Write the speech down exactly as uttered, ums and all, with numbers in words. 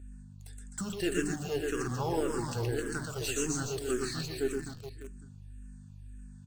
Tout événement tournant dans l'impression notre juste